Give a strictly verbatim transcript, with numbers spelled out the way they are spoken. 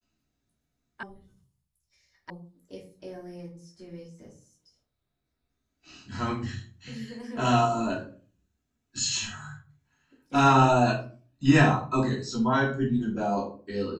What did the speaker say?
If aliens do exist. Okay. Uh, sure. Uh, yeah. Okay. So my opinion about aliens.